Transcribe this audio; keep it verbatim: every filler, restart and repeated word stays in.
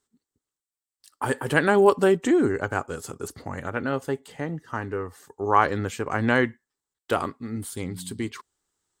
I I don't know what they do about this at this point. I don't know if they can kind of right in the ship. I know Dutton seems to Mm. be tr